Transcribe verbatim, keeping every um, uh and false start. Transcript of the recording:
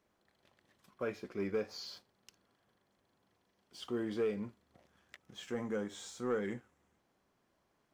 basically this screws in, the string goes through